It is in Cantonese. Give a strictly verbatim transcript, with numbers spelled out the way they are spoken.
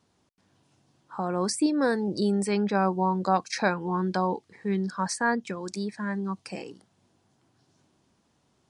何老師問現正在旺角長旺道勸學生早啲返屋企